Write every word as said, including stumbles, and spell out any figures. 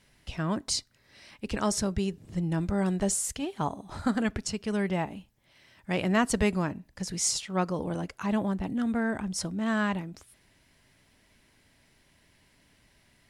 count. It can also be the number on the scale on a particular day, right? And that's a big one because we struggle. We're like, I don't want that number. I'm so mad. I'm